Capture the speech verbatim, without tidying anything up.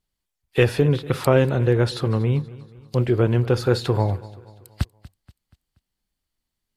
Er findet Gefallen an der Gastronomie und übernimmt das Restaurant.